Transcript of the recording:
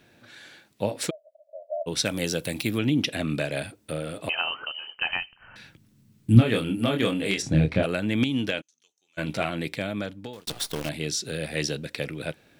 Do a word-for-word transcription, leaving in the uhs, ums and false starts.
A fölvállaló személyzeten kívül nincs embere. A... Nagyon, nagyon észnél kell lenni, mindent dokumentálni kell, mert borzasztó nehéz helyzetbe kerülhet.